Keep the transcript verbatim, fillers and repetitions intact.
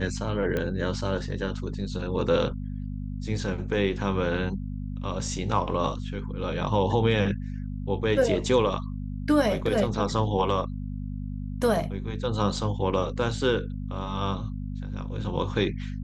也杀了人，然后杀了邪教徒精神，我的精神被他们呃洗脑了、摧毁了，然后后面我被解对救了，回归正常对对生活了，对。回归正常生活了。但是呃，想想为什么会